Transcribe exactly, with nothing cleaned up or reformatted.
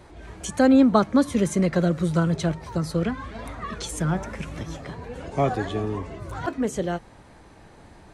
Titanic'in batma süresi ne kadar buzdağına çarptıktan sonra? iki saat kırk dakika. Hadi canım. Bak mesela